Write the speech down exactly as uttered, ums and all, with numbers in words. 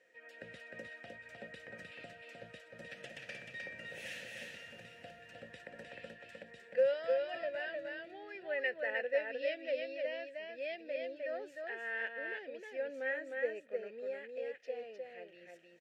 Buenas tardes, bienvenidas, bienvenidos a una emisión más de Economía Hecha en Jalisco.